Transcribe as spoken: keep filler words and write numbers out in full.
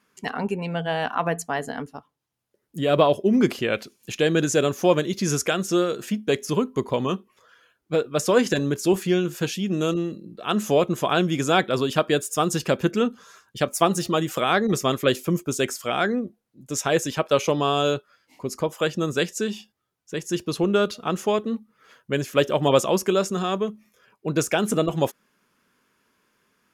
eine angenehmere Arbeitsweise einfach. Ja, aber auch umgekehrt. Ich stelle mir das ja dann vor, wenn ich dieses ganze Feedback zurückbekomme, was soll ich denn mit so vielen verschiedenen Antworten? Vor allem, wie gesagt, also ich habe jetzt zwanzig Kapitel, ich habe zwanzig Mal die Fragen, das waren vielleicht fünf bis sechs Fragen. Das heißt, ich habe da schon mal, kurz Kopfrechnen, sechzig, sechzig bis hundert Antworten, wenn ich vielleicht auch mal was ausgelassen habe. Und das Ganze dann nochmal